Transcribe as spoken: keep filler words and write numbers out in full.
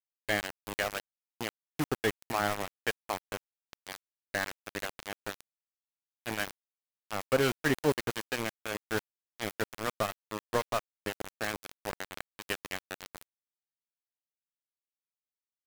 and we got like, you know, super big smile and fist pump and Spanish that we got the answer. And then, uh, but it was pretty cool because we were sitting next to Griff, you know, Griff and Robot, so Robot was able to translate for him to get the answer.